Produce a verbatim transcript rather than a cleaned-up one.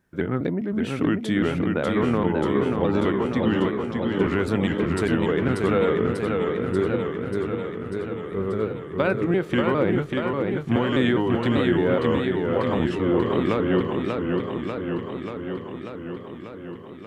Let me let me show it to you. And I don't know कतिको resonate हुन्छ नि हैन तर बात तिमीले फिल गर हैन फिल गर हैन मैले यो तिमीले यो पठाउँछु ल यो ल यो ल यो ल यो